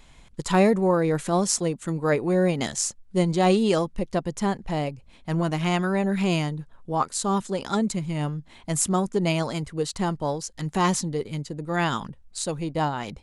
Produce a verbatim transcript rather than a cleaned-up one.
The tired warrior fell asleep from great weariness. Then Jael picked up a tent peg, and with a hammer in her hand, walked softly unto him, and smote the nail into his temples, and fastened it into the ground. So he died.